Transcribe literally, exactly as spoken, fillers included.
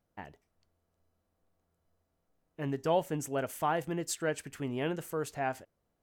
And the Dolphins led a five-minute stretch between the end of the first half